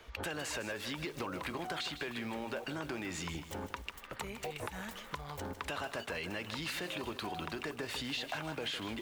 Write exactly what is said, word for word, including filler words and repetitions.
Thalassa navigue dans le plus grand archipel du monde, l'Indonésie. T cinq Taratata et Nagui fêtent le retour de deux têtes d'affiche, Alain Bachung